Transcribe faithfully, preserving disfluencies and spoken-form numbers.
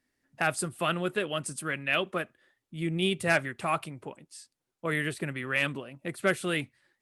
have some fun with it once it's written out, but you need to have your talking points or you're just going to be rambling, especially